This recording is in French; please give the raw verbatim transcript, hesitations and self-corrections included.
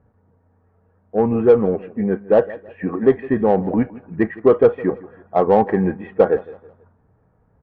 On nous annonce une taxe sur l'excédent brut d'exploitation avant qu'elle ne disparaisse.